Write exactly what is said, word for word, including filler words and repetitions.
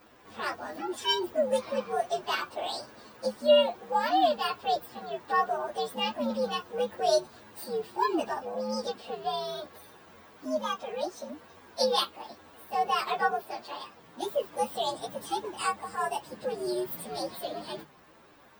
problem. Sometimes the liquid will evaporate. If your water evaporates from your bubble, there's not going to be enough liquid to form the bubble. We need to prevent the evaporation. Exactly. So that our bubbles don't dry out. This is glycerin. It's a type of alcohol that people use to make certain kinds